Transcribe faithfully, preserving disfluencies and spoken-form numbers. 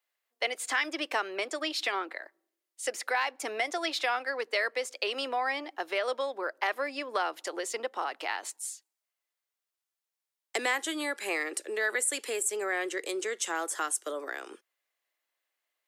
Then it's time to become mentally stronger. Subscribe to Mentally Stronger with therapist Amy Morin, available wherever you love to listen to podcasts. Imagine you're a parent nervously pacing around your injured child's hospital room.